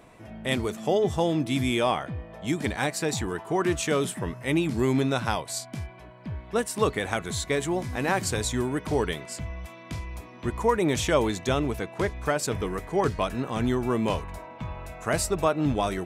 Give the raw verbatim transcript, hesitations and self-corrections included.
And with Whole Home D V R, you can access your recorded shows from any room in the house. Let's look at how to schedule and access your recordings. Recording a show is done with a quick press of the record button on your remote. Press the button while you're